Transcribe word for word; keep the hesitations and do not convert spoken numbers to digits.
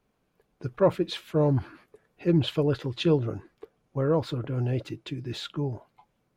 The profits from "Hymns for Little Children" were also donated to this school.